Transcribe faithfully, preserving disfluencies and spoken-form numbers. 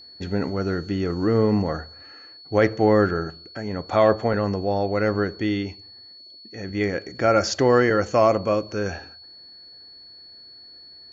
whether it be a room or whiteboard or, you know, PowerPoint on the wall, whatever it be. Have you got a story or a thought about the